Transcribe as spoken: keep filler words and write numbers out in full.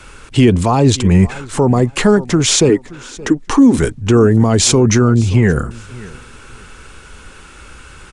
He advised me, for my character's sake, to prove it during my sojourn here.